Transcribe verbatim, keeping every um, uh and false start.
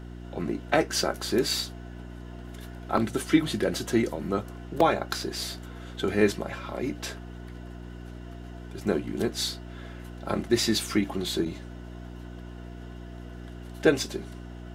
on the x-axis and the frequency density on the y-axis. So here's my height, there's no units, and this is frequency density.